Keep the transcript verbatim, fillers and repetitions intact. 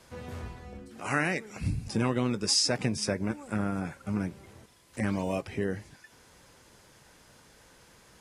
All right, so now we're going to the second segment. Uh, I'm going to ammo up here.